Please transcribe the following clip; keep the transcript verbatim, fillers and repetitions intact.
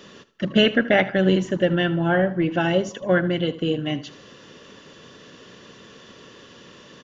The paperback release of the memoir revised or omitted the invention.